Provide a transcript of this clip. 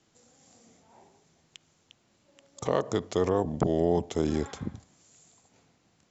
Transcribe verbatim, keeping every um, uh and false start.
как это работает